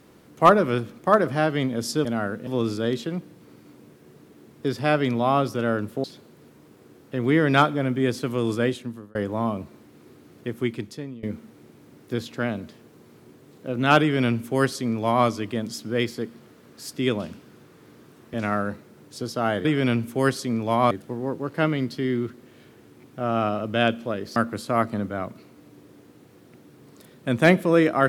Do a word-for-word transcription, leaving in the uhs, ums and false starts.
Part of a part of having a civil in our civilization is having laws that are enforced. And we are not going to be a civilization for very long if we continue this trend of not even enforcing laws against basic stealing in our society. Even enforcing laws, we're, we're coming to uh, a bad place Mark was talking about. And thankfully, our